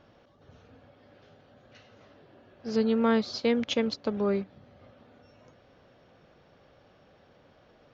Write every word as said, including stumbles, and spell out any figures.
Занимаюсь всем, чем с тобой.